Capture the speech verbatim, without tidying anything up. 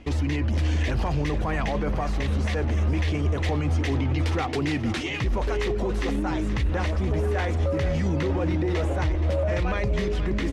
Sunyebi, and Fahuno Kwaya Obefaso to Sebi, making a community or the deep crap on Yebi. If I catch your coat your size, that's true besides. If you, nobody there your side, and mind you to be